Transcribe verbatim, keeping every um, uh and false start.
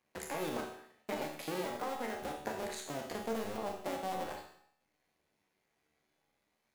Feima ja et hiljem kaugeneb võtta võiks kujutada põllu loote poole.